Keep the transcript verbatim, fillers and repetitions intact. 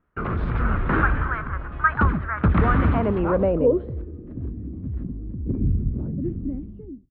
One enemy remaining.